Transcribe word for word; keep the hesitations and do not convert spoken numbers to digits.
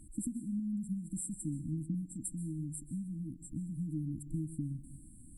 She said it reminded her of the city and of merchants' ways, overlooked, overhidden in its perfume.